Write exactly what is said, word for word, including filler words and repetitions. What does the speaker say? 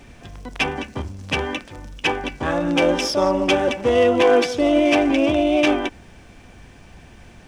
And the song that they were singing